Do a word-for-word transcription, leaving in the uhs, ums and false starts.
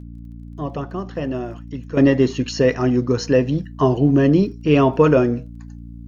En tant qu'entraîneur, il connaît des succès en Yougoslavie, en Roumanie et en Pologne.